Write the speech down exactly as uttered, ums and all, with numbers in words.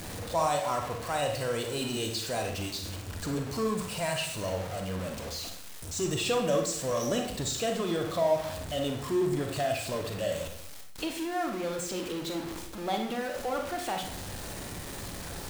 apply our proprietary eighty-eight strategies to improve cash flow on your rentals. See the show notes for a link to schedule your call and improve your cash flow today. If you're a real estate agent, lender, or professional,